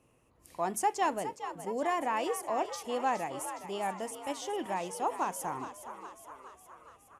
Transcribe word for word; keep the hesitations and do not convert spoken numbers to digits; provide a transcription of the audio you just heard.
कौन सा चावल? बोरा राइस और छेवा rice. They are the special rice of Assam.